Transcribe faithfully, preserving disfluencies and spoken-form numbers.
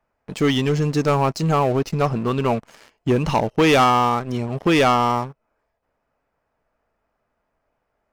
就是研究生阶段的话，经常我会听到很多那种研讨会啊、年会啊。